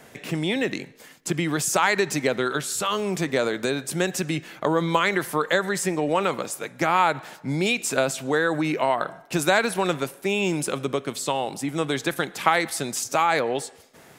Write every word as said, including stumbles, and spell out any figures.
community, to be recited together or sung together, that it's meant to be a reminder for every single one of us that God meets us where we are. Because that is one of the themes of the book of Psalms. Even though there's different types and styles,